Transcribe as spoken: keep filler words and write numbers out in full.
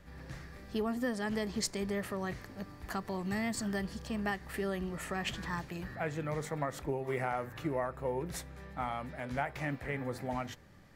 He went to the Zen Den, he stayed there for like a couple of minutes, and then he came back feeling refreshed and happy. As you notice from our school, we have Q R codes, um, and that campaign was launched